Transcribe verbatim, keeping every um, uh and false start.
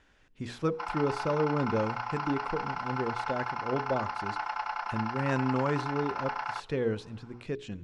He slipped through a cellar window, hid the equipment under a stack of old boxes, and ran noisily up the stairs into the kitchen.